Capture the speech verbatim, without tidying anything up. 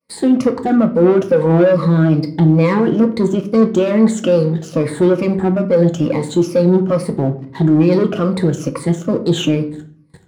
Soon took them aboard the Royal Hind, and now it looked as if their daring scheme, so full of improbability as to seem impossible, had really come to a successful issue.